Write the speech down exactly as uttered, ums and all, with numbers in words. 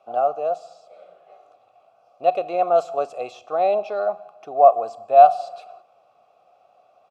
Know this? Nicodemus was a stranger to what was best